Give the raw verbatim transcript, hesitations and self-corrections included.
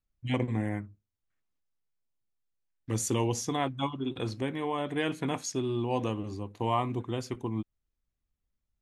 غيرنا يعني. بس لو بصينا على الدوري الاسباني، هو الريال في نفس الوضع بالظبط، هو عنده كلاسيكو